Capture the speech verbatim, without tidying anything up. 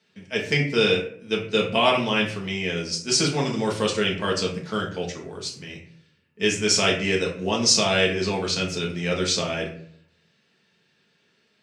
I think the the the bottom line for me is this is one of the more frustrating parts of the current culture wars to me is this idea that one side is oversensitive, the other side